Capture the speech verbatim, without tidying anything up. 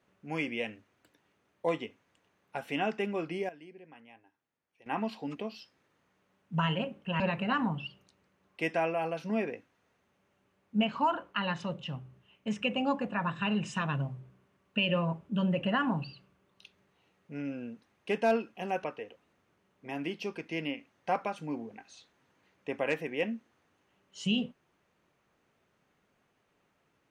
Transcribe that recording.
Muy bien. Oye, al final tengo el día libre mañana. ¿Cenamos juntos? Vale, claro, ¿ahora quedamos? ¿Qué tal a las nueve? Mejor a las ocho. Es que tengo que trabajar el sábado. Pero, ¿dónde quedamos? Mm, ¿qué tal en el Patero? Me han dicho que tiene tapas muy buenas. ¿Te parece bien? Sí.